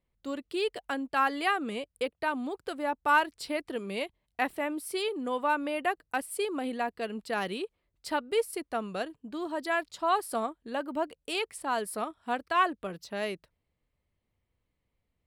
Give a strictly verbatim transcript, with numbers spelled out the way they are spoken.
तुर्कीक अंताल्यामे एकटा मुक्त व्यापार क्षेत्रमे एफएमसी नोवामेडक अस्सी महिला कर्मचारी छब्बीस सितम्बर दू हजार छओ सँ लगभग एक सालसँ हड़ताल पर छथि।